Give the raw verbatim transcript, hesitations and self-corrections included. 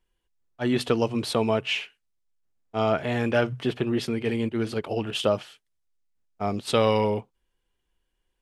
I used to love him so much. Uh, and I've just been recently getting into his like older stuff. Um, so